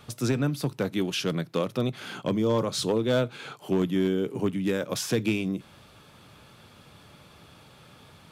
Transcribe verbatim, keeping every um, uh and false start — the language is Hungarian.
azt azért nem szokták jósörnek tartani, ami arra szolgál, hogy, hogy ugye a szegény